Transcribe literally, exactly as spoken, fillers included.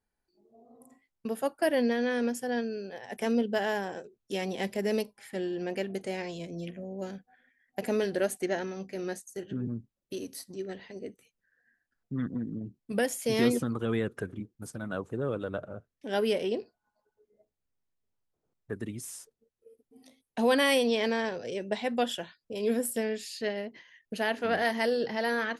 بفكر ان انا مثلا اكمل بقى يعني اكاديميك في المجال بتاعي، يعني اللي هو اكمل دراستي بقى، ممكن ماستر، مم. بي اتش دي والحاجات دي. مم. مم. بس انت يعني اصلا غاوية التدريب مثلا او كده ولا لا؟ غاوية ايه؟ تدريس. هو انا يعني انا بحب اشرح يعني، بس مش مش عارفة مم. بقى هل هل انا عارفة